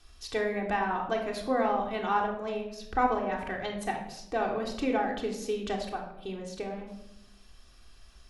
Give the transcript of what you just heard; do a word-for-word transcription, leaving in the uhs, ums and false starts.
stirring about like a squirrel in autumn leaves, probably after insects, though it was too dark to see just what he was doing.